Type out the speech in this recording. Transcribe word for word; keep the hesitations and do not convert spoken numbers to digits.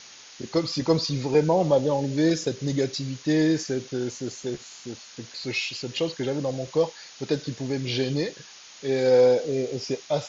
C'est comme si, comme si vraiment on m'avait enlevé cette négativité, cette, euh, ce- ce- ce- ce- ce- cette chose que j'avais dans mon corps, peut-être qui pouvait me gêner. Et, euh, et- et c'est